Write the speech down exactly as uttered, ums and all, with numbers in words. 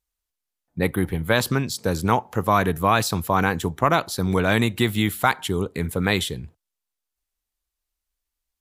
Nedgroup Investments does not provide advice on financial products and will only give you factual information.